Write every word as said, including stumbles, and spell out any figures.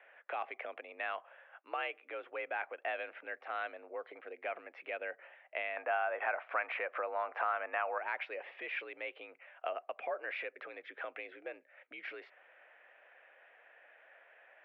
Coffee Company. Now, Mike goes way back with Evan from their time and working for the government together, and uh, they've had a friendship for a long time, and now we're actually officially making a, a partnership between the two companies. We've been mutually...